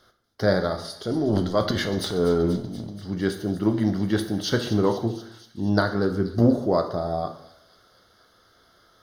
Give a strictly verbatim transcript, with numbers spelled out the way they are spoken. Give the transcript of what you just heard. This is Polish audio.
teraz? Czemu w dwa tysiące dwudziestym drugim dwudziestym trzecim roku nagle wybuchła ta